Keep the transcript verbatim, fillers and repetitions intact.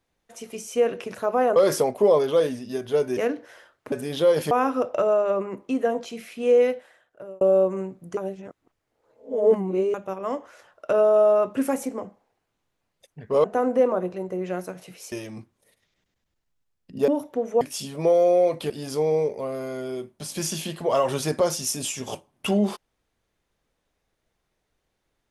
artificielle qu'il travaille en Ouais, c'est en cours, hein, déjà, il il y a déjà des elle il y a déjà effectivement pouvoir euh, identifier euh, des régions mais parlant euh, plus facilement en tandem avec l'intelligence artificielle il y a pour pouvoir effectivement qu'ils ont euh, spécifiquement, alors je sais pas si c'est sur tout